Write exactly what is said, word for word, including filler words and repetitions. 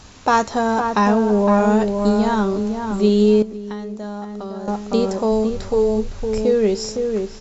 but uh, I was young then and a little too curious.